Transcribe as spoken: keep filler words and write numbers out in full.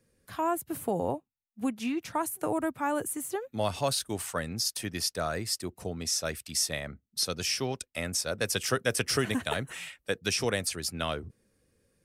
cars before, would you trust the autopilot system? My high school friends to this day still call me Safety Sam. So the short answer, that's a true, that's a true nickname, that the short answer is no.